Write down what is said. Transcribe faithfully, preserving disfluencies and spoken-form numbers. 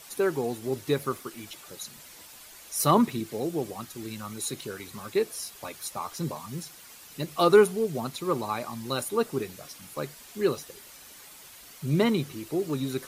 their goals will differ for each person. Some people will want to lean on the securities markets, like stocks and bonds, and others will want to rely on less liquid investments, like real estate. Many people will use a